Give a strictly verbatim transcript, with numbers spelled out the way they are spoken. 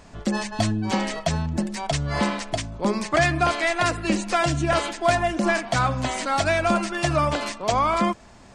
Comprendo que las distancias pueden ser causa del olvido. Oh.